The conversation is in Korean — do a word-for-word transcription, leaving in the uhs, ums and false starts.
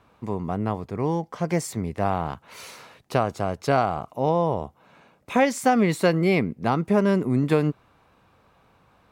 한번 만나보도록 하겠습니다. 자, 자, 자, 어, 팔삼일사 님, 남편은 운전